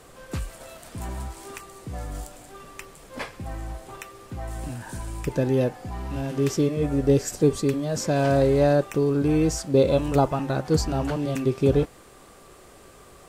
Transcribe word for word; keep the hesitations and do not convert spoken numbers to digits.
Nah, kita lihat. Nah, di sini di deskripsinya saya tulis B M delapan ratus, namun yang dikirim